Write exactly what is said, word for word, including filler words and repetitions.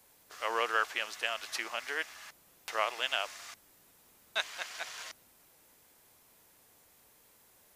Our rotor R P M's down to two hundred. Throttling up.